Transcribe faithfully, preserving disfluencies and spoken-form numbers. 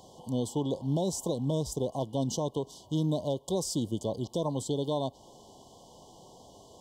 eh, sul Mestre, Mestre agganciato in eh, classifica. Il Teramo si regala